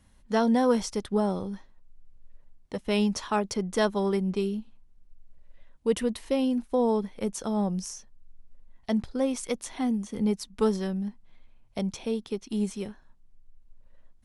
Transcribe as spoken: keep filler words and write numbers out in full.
Thou knowest it well, the faint-hearted devil in thee, which would fain fold its arms, and place its hand in its bosom, and take it easier.